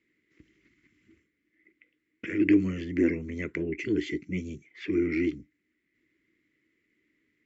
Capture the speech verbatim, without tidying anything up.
Как думаешь, Сбер, у меня получилось отменить свою жизнь?